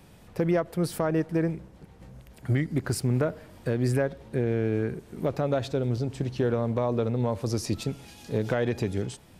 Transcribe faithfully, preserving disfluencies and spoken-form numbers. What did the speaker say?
Tabii yaptığımız faaliyetlerin büyük bir kısmında bizler vatandaşlarımızın Türkiye ile olan bağlarının muhafazası için gayret ediyoruz.